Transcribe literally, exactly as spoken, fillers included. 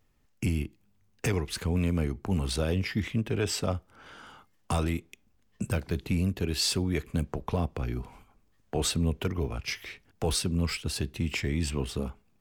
i Evropska unija imaju puno zajedničkih interesa, ali dakle ti interesi se uvijek ne poklapaju, posebno trgovački, posebno što se tiče izvoza